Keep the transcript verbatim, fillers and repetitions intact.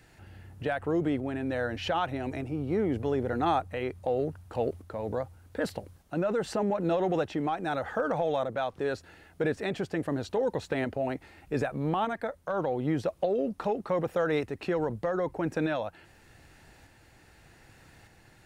Jack Ruby went in there and shot him, and he used, believe it or not, a old Colt Cobra pistol. Another somewhat notable that you might not have heard a whole lot about this, but it's interesting from a historical standpoint, is that Monica Ertel used the old Colt Cobra thirty-eight to kill Roberto Quintanilla.